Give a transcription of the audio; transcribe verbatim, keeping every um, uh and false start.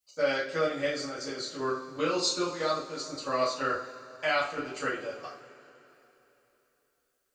that Killian Hayes and Isaiah Stewart will still be on the Pistons roster after the trade deadline.